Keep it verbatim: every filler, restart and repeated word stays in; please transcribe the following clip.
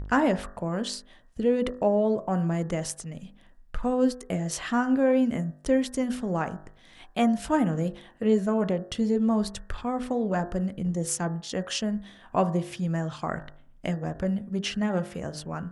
I, of course, threw it all on my destiny, posed as hungering and thirsting for light, and finally resorted to the most powerful weapon in the subjection of the female heart, a weapon which never fails one,